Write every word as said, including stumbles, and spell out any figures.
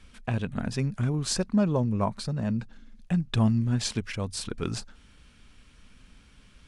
Agonizing, I will set my long locks on end and don my slipshod slippers.